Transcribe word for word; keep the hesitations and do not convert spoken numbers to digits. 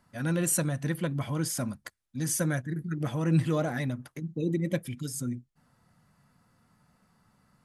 يعني انا لسه معترف لك بحوار السمك، لسه معترف لك بحوار ان الورق عنب، انت ايه دنيتك في القصه دي؟